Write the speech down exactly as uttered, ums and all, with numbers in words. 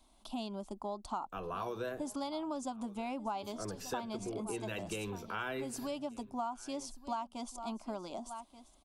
cane with a gold top. Allow that. His linen was of the very whitest, finest, and stiffest. In that gang's eyes. His wig of the glossiest, blackest, and curliest.